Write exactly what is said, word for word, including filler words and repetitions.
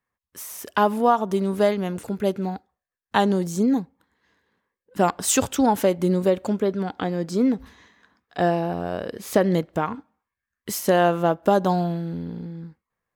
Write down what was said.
avoir des nouvelles même complètement anodines, enfin surtout en fait des nouvelles complètement anodines, euh, ça ne m'aide pas, ça va pas dans